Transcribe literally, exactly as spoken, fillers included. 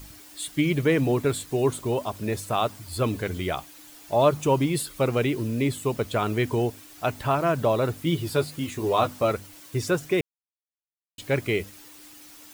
speedway motorsports को अपने साथ जम कर लिया और चौबीस फरवरी उन्नीस सौ पचानवे को अठारह डॉलर फी हिस्स की शुरुआत पर हिस्स के करके